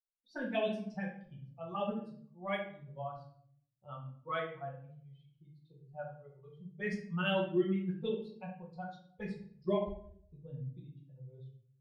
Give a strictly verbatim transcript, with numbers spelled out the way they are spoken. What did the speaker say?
So Galaxy Tab Kids, I love it. It's a great new device, um, great way to introduce your kids to the tablet revolution. Best male grooming, the Philips Aqua Touch Best Drop, the Glen Fittich anniversary.